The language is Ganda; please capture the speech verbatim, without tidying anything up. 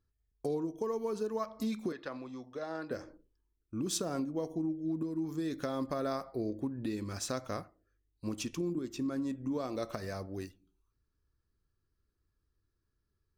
Olukoloboze lwa Equator mu Uganda lusangibwa ku luguudo oluva e Kampala okudda e Masaka mu kitundu ekimanyiddwa nga Kayabwe.